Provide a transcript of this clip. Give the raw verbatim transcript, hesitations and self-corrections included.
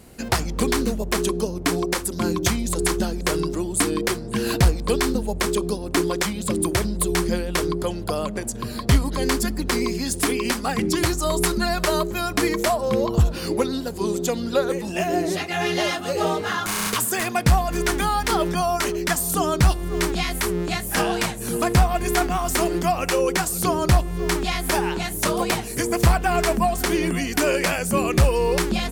I don't know about your God, oh, but my Jesus died and rose again. I don't know about your God, oh, my Jesus went to hell and conquered it. You can check the history, my Jesus never failed before. When level jump level, I say my God is the God of glory, yes or no? Yes, yes, oh yes. My God is an awesome God, oh yes or no? Yes, yes, oh yes. He's the Father of all spirits, yes or no? Yes.